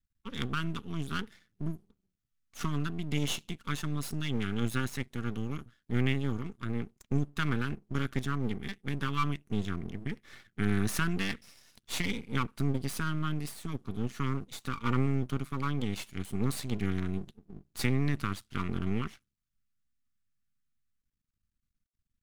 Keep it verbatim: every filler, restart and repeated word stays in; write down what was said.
Ya ben de o yüzden bu şu anda bir değişiklik aşamasındayım, yani özel sektöre doğru yöneliyorum. Hani muhtemelen bırakacağım gibi ve devam etmeyeceğim gibi. Ee, sen de şey yaptın, bilgisayar mühendisliği okudun. Şu an işte arama motoru falan geliştiriyorsun. Nasıl gidiyor yani? Senin ne tarz planların var?